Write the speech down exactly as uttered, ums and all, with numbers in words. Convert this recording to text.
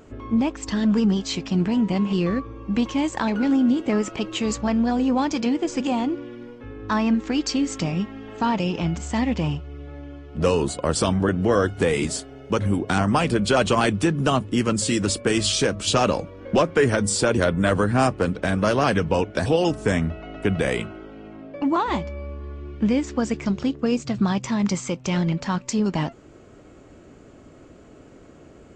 Next time we meet you can bring them here, because I really need those pictures. When will you want to do this again? I am free Tuesday, Friday and Saturday. Those are some weird work days, but who am I to judge? I did not even see the spaceship shuttle. What they had said had never happened and I lied about the whole thing. Good day. What? This was a complete waste of my time to sit down and talk to you about.